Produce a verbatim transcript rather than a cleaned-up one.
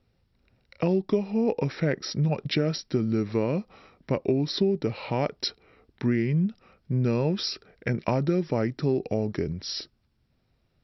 Alcohol affects not just the liver, but also the heart, brain, nerves, and other vital organs.